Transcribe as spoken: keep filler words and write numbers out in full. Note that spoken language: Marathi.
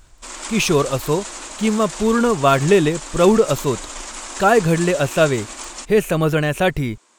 किशोर असो किंवा पूर्ण वाढलेले प्रौढ असोत, काय घडले असावे हे समजण्यासाठी